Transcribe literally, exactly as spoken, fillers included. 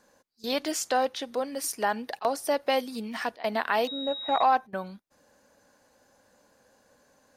Jedes deutsche Bundesland außer Berlin hat eine eigene Verordnung.